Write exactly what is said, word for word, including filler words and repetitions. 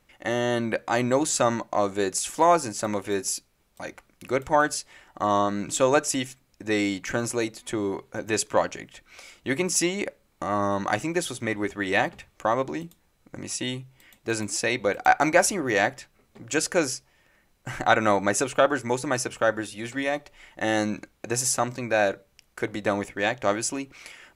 and I know some of its flaws and some of its like good parts. Um, so let's see if they translate to uh, this project. You can see, um, I think this was made with React, probably. Let me see. It doesn't say, but I I'm guessing React, just because, I don't know, my subscribers, most of my subscribers use React, and this is something that could be done with React, obviously.